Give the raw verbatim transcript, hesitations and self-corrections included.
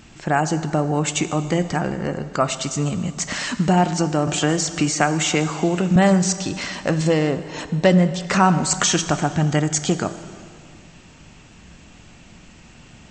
Frazy dbałości o detal gości z Niemiec. Bardzo dobrze spisał się chór męski w Benedicamus Krzysztofa Pendereckiego.